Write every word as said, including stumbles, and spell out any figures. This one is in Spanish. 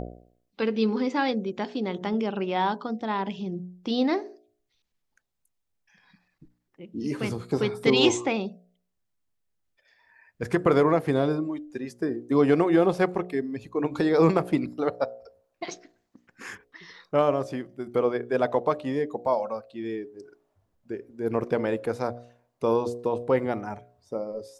Perdimos esa bendita final tan guerreada contra Argentina. Y Hijo, fue, eso es que fue estuvo. triste. Es que perder una final es muy triste. Digo, yo no, yo no sé porque México nunca ha llegado a una final, ¿verdad? No, no, sí, de- pero de, de la Copa aquí, de Copa Oro, aquí de, de, de- de Norteamérica, o sea, todos, todos pueden ganar. O sea,